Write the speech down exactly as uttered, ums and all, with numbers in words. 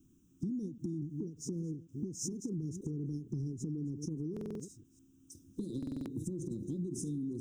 he might be, let's say, the second best quarterback behind someone like Trevor Lawrence. Yeah, uh, first off, I've been saying this